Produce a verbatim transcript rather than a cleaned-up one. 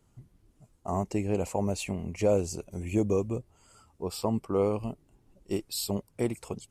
A intégré la formation jazz vieux bob aux sampleurs et sons électroniques.